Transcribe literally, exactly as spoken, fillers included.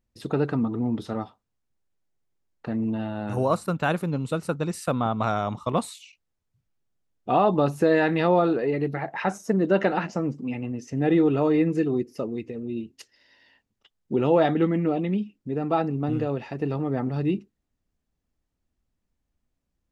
سوكا ده كان مجنون بصراحة. كان هو اه اصلا انت عارف ان المسلسل ده لسه ما ما ما خلصش. آه، بس يعني هو ال- يعني بح- حاسس ان ده كان احسن يعني السيناريو اللي هو ينزل ويتص... ويت... وي... واللي هو يعملوا منه انمي بعيدا بقى عن المانجا امم والحاجات اللي هما بيعملوها دي.